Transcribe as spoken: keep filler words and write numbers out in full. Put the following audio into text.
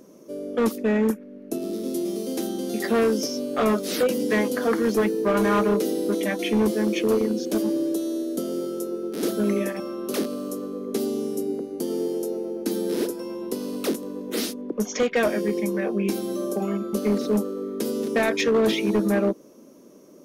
Okay. Because a fake vent covers like run out of protection eventually and stuff. So yeah. Let's take out everything that we want. Okay, so spatula, sheet of metal,